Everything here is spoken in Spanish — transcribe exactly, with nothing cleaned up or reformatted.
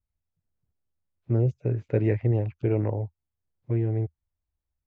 No, esta- estaría genial, pero no, obviamente.